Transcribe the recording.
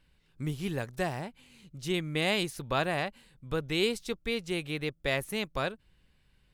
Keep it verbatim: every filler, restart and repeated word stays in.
मिगी लगदा ऐ जे में इस ब'रै बदेस च भेजे गेदे पैसें पर